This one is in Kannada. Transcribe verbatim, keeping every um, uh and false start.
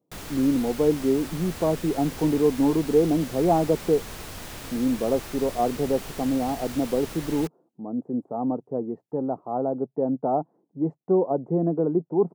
ನೀನು ಮೊಬೈಲ್ಗೆ ಈ ಪಾಟಿ ಅಂದ್ಕೊಂಡಿರೋದು ನೋಡಿದ್ರೆ ನಂಗೆ ಭಯ ಆಗತ್ತೆ. ನೀನು ಬಳಸ್ತಿರೋ ಅರ್ಧದಷ್ಟು ಸಮಯ ಅದನ್ನ ಬಳಸಿದ್ರು ಮನಸ್ಸಿನ ಸಾಮರ್ಥ್ಯ ಎಷ್ಟೆಲ್ಲ ಹಾಳಾಗುತ್ತೆ ಅಂತ ಎಷ್ಟೋ ಅಧ್ಯಯನಗಳಲ್ಲಿ ತೋರಿಸ್ಕೊಟ್ಟಿದೆ.